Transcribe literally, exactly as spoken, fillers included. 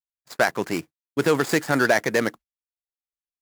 faculty with over six hundred academic